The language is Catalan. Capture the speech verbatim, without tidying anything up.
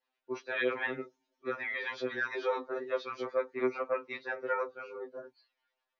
Posteriorment, la divisió seria dissolta i els seus efectius repartits entre altres unitats.